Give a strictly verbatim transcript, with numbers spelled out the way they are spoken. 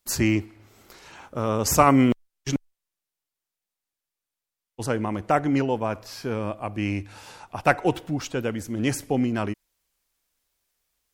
Sám ozaj máme tak milovať aby, a tak odpúšťať, aby sme nespomínali